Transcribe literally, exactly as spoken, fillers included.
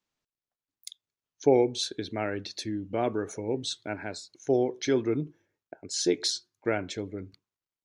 Forbes is married to Barbara Forbes and has four children and six grandchildren.